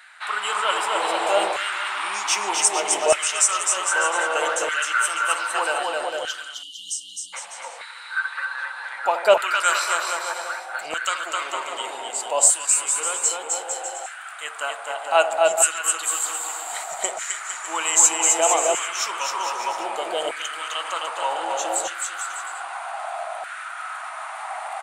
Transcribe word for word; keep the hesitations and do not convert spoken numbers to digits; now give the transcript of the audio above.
Продержались полчаса, ничего не смогли вообще создать, дойти в центр поля. Пока только на таком уровне способны играть, это отбиться против более сильной команды. Еще попробуем, вдруг какая-нибудь контратака получится.